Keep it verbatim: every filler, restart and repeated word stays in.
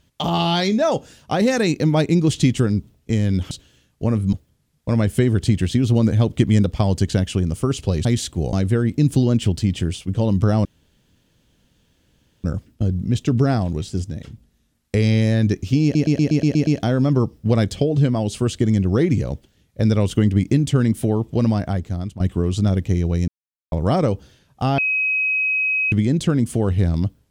I know. I had a my English teacher in, in one of one of my favorite teachers. He was the one that helped get me into politics actually in the first place. High school. My very influential teachers. We called him Brown. Uh, Mister Brown was his name. And he, he, he, he, he, I remember when I told him I was first getting into radio and that I was going to be interning for one of my icons, Mike Rosen out of K O A in Colorado, I to be interning for him